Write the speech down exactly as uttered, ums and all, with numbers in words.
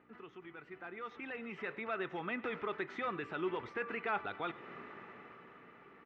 Centros universitarios y la iniciativa de fomento y protección de salud obstétrica, la cual